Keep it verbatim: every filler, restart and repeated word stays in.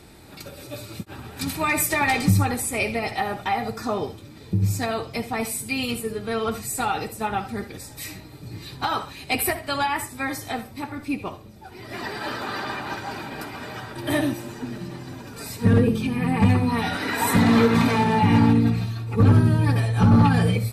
Before I start, I just want to say that um, I have a cold. So if I sneeze in the middle of a song, it's not on purpose. Oh, except the last verse of Pepper People. Smelly cat, smelly cat, what are they